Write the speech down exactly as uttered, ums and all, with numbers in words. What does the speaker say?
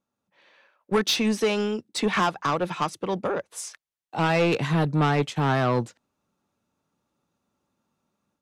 were choosing to have out-of-hospital births. I had my child